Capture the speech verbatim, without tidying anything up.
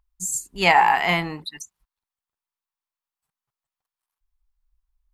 Yeah, and just